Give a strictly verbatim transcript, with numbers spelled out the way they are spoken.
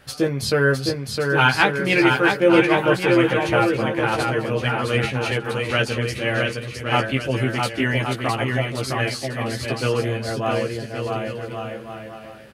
Austin serves, serves uh, at Community uh, First Village almost as like a chest like a They're building relationships with residents there, uh, people who've experienced chronic homelessness and instability in their lives.